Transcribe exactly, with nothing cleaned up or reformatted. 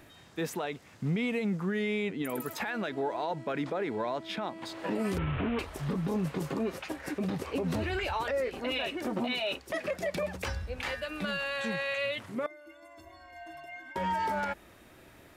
this like meet and greet, you know, pretend like we're all buddy-buddy, we're all chumps. It's literally on hey, hey, hey. We made the merch.